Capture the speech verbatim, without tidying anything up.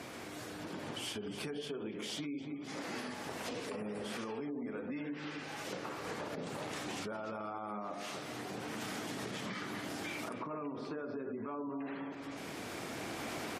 של קשר רגשי של הורים עם ילדים, ועל ה... על כל הנושא הזה דיברנו